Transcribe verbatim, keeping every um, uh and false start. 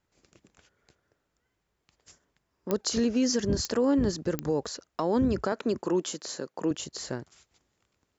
вот телевизор настроен на sberbox а он никак не крутится крутится